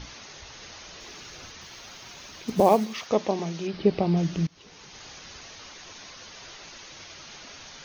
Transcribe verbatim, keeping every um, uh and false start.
Бабушка, помогите, помогите!